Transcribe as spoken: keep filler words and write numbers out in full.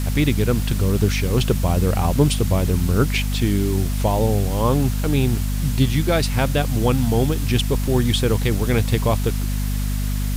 happy to get them to go to their shows, to buy their albums, to buy their merch, to follow along. I mean, did you guys have that one moment just before you said, okay, we're going to take off the